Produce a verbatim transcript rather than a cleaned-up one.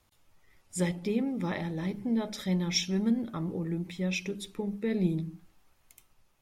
Seitdem war er leitender Trainer Schwimmen am Olympiastützpunkt Berlin.